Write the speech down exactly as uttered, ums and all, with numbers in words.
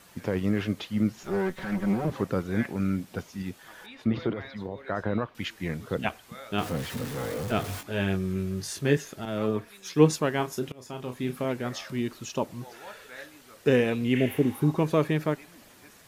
italienischen Teams äh, kein Kanonenfutter sind und dass sie ist nicht so, dass die überhaupt gar kein Rugby spielen können. Ja, ja. ja. Ähm, Smith, äh, Schluss war ganz interessant auf jeden Fall, ganz schwierig zu stoppen. Ähm, jemand für die Zukunft auf jeden Fall